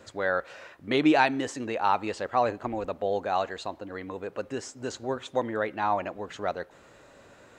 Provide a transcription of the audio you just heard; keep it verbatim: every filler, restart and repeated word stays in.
where maybe I'm missing the obvious. I probably could come in with a bowl gouge or something to remove it, but this, this works for me right now, and it works rather